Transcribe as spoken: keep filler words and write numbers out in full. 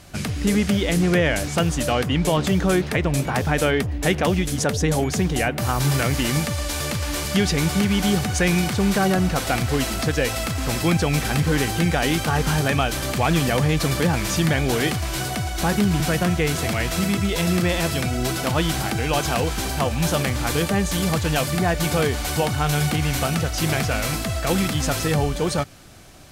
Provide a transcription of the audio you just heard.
T V B Anywhere 新時代點播專區啟動大派對，喺九月二十四號星期日下午兩點，邀請 T V B 紅星鐘嘉欣及鄧佩儀出席，同觀眾近距離傾偈、大派禮物，玩完遊戲仲舉行簽名會。快啲免費登記成為 T V B Anywhere App 用戶，就可以排隊攞籌。頭五十名排隊 fans 可進入 V I P 區，獲限量紀念品及簽名相。九月二十四號早上。